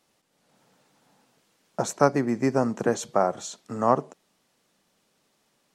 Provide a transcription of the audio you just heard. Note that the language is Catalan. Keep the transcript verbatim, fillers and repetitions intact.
Està dividida en tres parts: nord,